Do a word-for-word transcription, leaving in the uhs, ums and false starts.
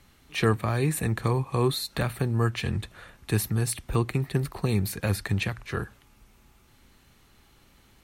Gervais and co-host Stephen Merchant dismissed Pilkington's claims as conjecture.